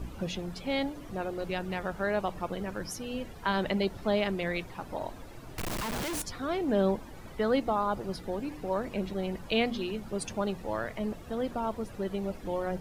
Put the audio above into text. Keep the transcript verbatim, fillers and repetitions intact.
Pushing Tin, another movie I've never heard of, I'll probably never see, um, and they play a married couple. At this time, though, Billy Bob was forty-four, Angeline, Angie was twenty-four, and Billy Bob was living with Laura